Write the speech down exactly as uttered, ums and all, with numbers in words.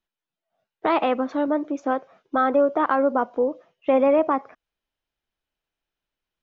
প্ৰায় এবছৰমান পিছত মা-দেউতা আৰু বাপু ৰেলেৰে পাটকাইত